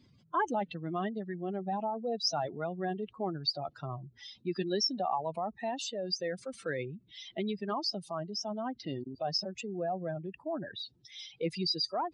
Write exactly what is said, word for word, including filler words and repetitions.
I'd like to remind everyone about our website, well rounded corners dot com. You can listen to all of our past shows there for free, and you can also find us on iTunes by searching Well Rounded Corners. If you subscribe